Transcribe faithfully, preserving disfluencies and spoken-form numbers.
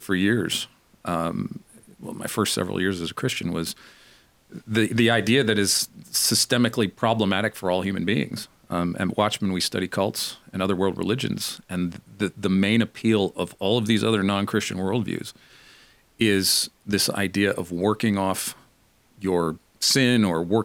for years, um, well, my first several years as a Christian, was the the idea that is systemically problematic for all human beings. Um, at Watchman, we study cults and other world religions, and the the main appeal of all of these other non-Christian worldviews is this idea of working off your sin or working